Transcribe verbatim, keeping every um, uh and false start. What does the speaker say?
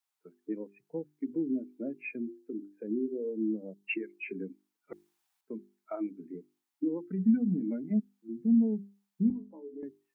Василковский был назначен санкционированным Черчиллем Англии, но в определенный момент вздумал не выполнять